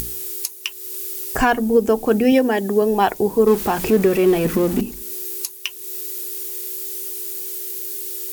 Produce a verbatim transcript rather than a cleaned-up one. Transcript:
Kar budho kod yueyo maduong' mar Uhuru Park yudore Nairobi.